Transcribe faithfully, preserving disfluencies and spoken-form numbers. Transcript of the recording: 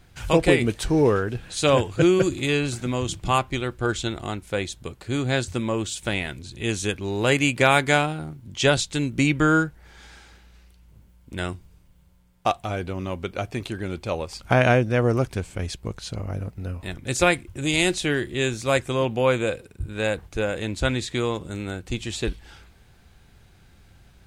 hopefully okay. matured. So who is the most popular person on Facebook? Who has the most fans? Is it Lady Gaga, Justin Bieber? No. I, I don't know, but I think you're going to tell us. I, I've never looked at Facebook, so I don't know. Yeah. It's like the answer is like the little boy that, that uh, in Sunday school, and the teacher said,